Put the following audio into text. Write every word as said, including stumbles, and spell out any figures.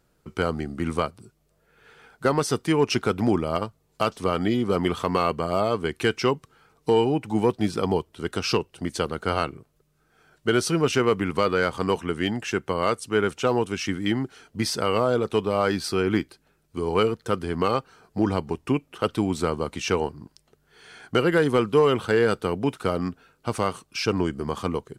פעמים בלבד. גם הסאטירות שקדמו לה, את ואני והמלחמה הבאה וקטשופ, עוררו תגובות נזעמות וקשות מצד הקהל. בן עשרים ושבע בלבד היה חנוך לוין כשפרץ ב-אלף תשע מאות שבעים בסערה אל התודעה הישראלית, ועורר תדהמה מול הבוטות, התעוזה והכישרון. מרגע היוולדו אל חיי התרבות כאן הפך שנוי במחלוקת.